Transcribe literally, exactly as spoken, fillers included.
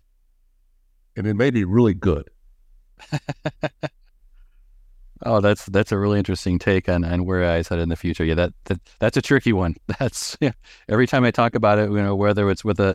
and it made me really good. Oh, that's that's a really interesting take on, on where I said in the future. Yeah, that, that that's a tricky one. That's yeah. Every time I talk about it, you know, whether it's with a